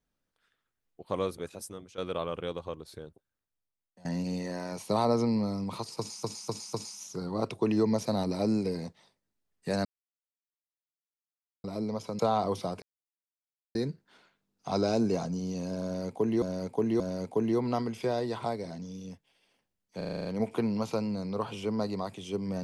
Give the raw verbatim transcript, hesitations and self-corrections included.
وخلاص بقيت حاسس ان انا مش قادر على الرياضة خالص يعني. يعني الصراحة لازم نخصص وقت كل يوم مثلا على الأقل، يعني على الأقل مثلا ساعة أو ساعتين على الأقل، يعني آه، كل يوم آه، كل يوم آه، كل يوم نعمل فيها أي حاجة يعني. آه، يعني ممكن مثلا نروح الجيم، أجي معاك الجيم يعني.